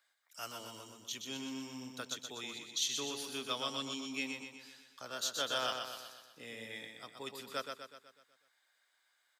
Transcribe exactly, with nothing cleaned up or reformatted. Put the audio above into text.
あの自分たちこういう指導する側の人間からしたら、えー、あこいつが